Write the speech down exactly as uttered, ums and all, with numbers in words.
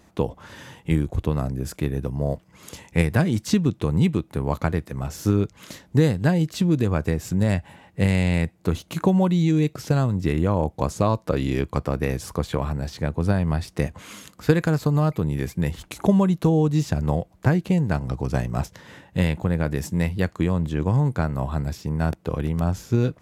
ということなんですけれども、えー、だいいち部とに部って分かれてます。で、だいいち部ではですね、えー、っと引きこもり ユーエックス ラウンジへようこそということで少しお話がございまして、それからその後にですね、引きこもり当事者の体験談がございます。えー、これがですね約よんじゅうごふんかんのお話になっております。